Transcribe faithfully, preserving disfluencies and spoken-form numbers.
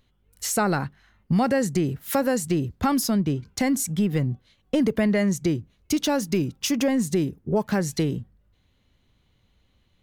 Salah, Mother's Day, Father's Day, Palm Sunday, Thanksgiving, Independence Day, Teachers' Day, Children's Day, Workers' Day.